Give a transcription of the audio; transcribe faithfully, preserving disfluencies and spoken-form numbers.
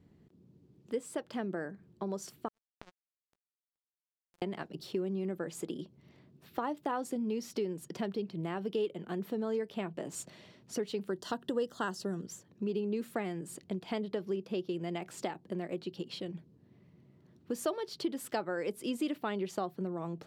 This September, almost five at MacEwan University. five thousand new students attempting to navigate an unfamiliar campus, searching for tucked-away classrooms, meeting new friends, and tentatively taking the next step in their education. With so much to discover, it's easy to find yourself in the wrong place.